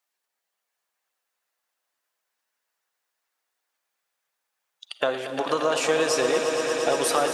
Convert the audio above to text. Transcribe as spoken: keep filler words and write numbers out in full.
Yani burada da şöyle söyleyeyim. Yani bu sadece